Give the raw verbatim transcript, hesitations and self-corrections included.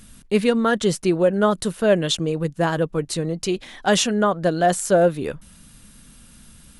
If your majesty were not to furnish me with that opportunity, I should not the less serve you."